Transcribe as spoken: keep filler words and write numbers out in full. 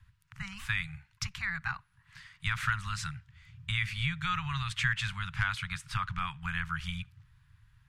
thing, thing to care about. Yeah, friends, listen. If you go to one of those churches where the pastor gets to talk about whatever he